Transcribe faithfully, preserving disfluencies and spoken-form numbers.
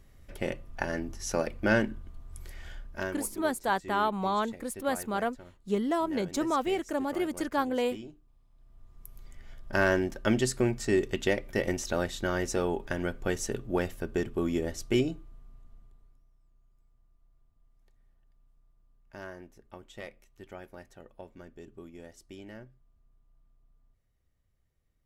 Okay, and select man. Christmas தாத்தா, மான், Christmas மரம் எல்லாம் நிஜமாவே இருக்கிற மாதிரி வச்சிருக்காங்களே. And I'm just going to eject the installation I S O and replace it with a bootable U S B. And I'll check the drive letter of my bootable U S B now.